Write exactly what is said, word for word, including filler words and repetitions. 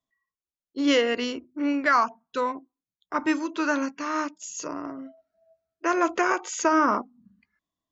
Ieri un gatto ha bevuto dalla tazza. Dalla tazza!